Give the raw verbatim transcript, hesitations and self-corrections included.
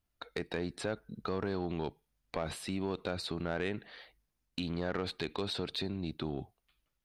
eta hitzak gaur egungo pasibotasunaren inarrosteko sortzen ditugu.